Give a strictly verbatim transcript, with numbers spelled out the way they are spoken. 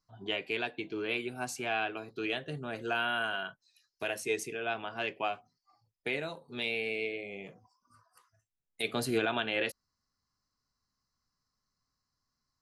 ya que la actitud de ellos hacia los estudiantes no es la, por así decirlo, la más adecuada. Pero me he conseguido la manera